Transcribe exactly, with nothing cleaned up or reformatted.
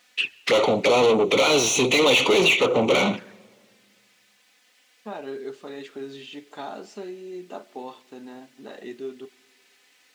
pra comprar a longo prazo? Você tem mais coisas pra comprar? Cara, eu falei as coisas de casa e da porta, né? E do, do